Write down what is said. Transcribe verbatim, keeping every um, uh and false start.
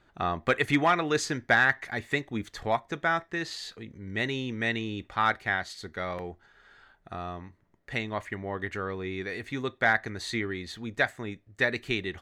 Um, but if you want to listen back, I think we've talked about this many, many podcasts ago, um, paying off your mortgage early. If you look back in the series, we definitely dedicated